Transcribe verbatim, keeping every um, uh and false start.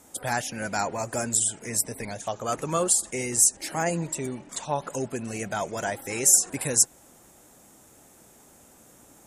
passionate about, while guns is the thing I talk about the most, is trying to talk openly about what I face, because